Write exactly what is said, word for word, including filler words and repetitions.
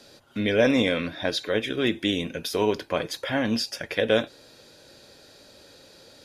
Millennium has gradually been absorbed by its parent Takeda.